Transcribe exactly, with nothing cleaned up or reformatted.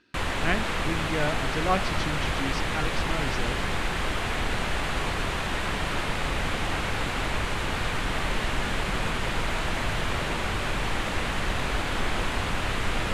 And we uh, are delighted to introduce Alex Moser.